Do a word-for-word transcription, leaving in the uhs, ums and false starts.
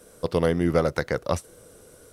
katonai műveleteket. Azt